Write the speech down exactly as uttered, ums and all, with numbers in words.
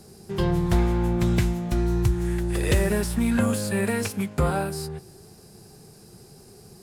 Eres mi luz, eres mi paz.